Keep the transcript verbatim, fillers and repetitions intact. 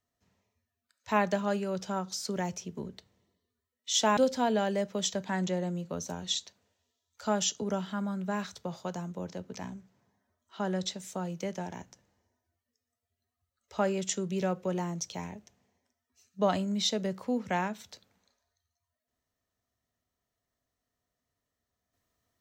پرده های اتاق صورتی بود. شب دو تا لاله پشت پنجره می گذاشت. کاش او را همان وقت با خودم برده بودم. حالا چه فایده دارد؟ پای چوبی را بلند کرد. با این میشه به کوه رفت؟